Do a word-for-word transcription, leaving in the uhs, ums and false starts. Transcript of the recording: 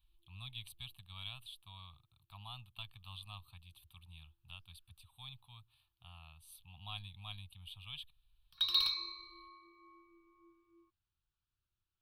Многие эксперты говорят, что команда так и должна входить в турнир, да, то есть потихоньку, а, с малень- маленькими шажочками.